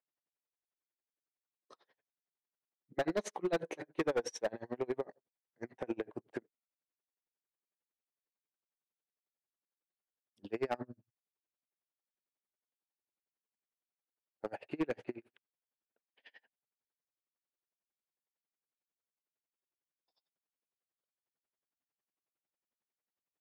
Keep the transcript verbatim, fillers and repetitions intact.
ما الناس كلها قالت لك كده، بس هنعمله إيه بقى؟ أنت اللي كنت ليه يا عم؟ طب احكِ لي، احكِ لي.